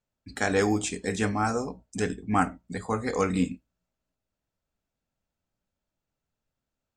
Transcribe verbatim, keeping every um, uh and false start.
Caleuche, El llamado del mar, de Jorge Olguín.